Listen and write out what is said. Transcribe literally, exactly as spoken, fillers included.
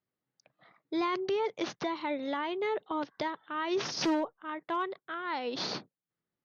Lambiel is the headliner of the ice show Art on Ice.